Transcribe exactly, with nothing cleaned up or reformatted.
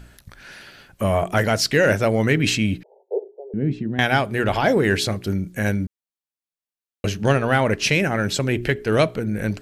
uh, I got scared. I thought, well, maybe she, maybe she ran out near the highway or something and was running around with a chain on her, and somebody picked her up and, and